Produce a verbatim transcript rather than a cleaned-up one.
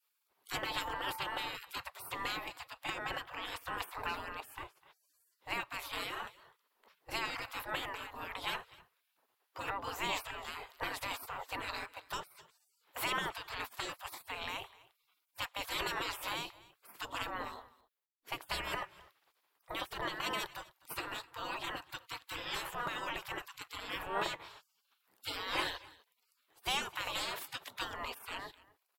Ένα γεγονός δεν είναι και το επιστημεύει και το οποίο εμένα τουλάχιστον με συγκλώνησε. Δύο παιδιά, δύο ερωτευμένα αγόρια, που εμποδίζονται να ζήσουν την αγάπη τους, δίνουν το τελευταίο που στείλει και πηγαίνουν μαζί στον κρεμό. Δεν ξέρω αν νιώθουν ανάγκη να το ξαναπώ για να το κατελεύουμε όλοι και να το κατελεύουμε. Και δύο παιδιά αυτοκτόνησαν